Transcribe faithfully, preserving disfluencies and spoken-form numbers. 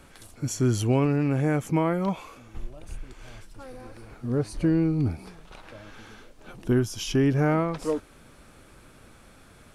This is one and a half mile. Restroom. And up there's the shade house.